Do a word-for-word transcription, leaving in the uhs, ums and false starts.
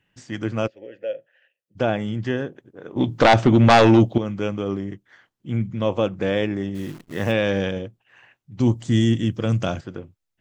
conhecidas nas ruas da, da Índia, o tráfego maluco andando ali em Nova Delhi, é, do que ir para a Antártida.